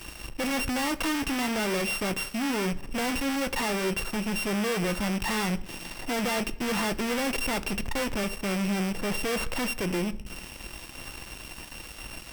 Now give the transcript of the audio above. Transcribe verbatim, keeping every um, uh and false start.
It has now come to my knowledge that you, mentally retired physician Lewis on time, and that you have even accepted papers from him for safe custody.